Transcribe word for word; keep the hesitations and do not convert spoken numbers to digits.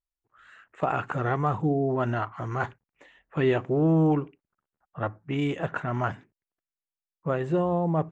فأكرمه ونعمه فيقول ربي أكرمن وإذا ما